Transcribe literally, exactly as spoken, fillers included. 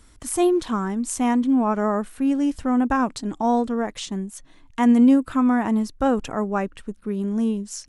At the same time, sand and water are freely thrown about in all directions, and the newcomer and his boat are wiped with green leaves.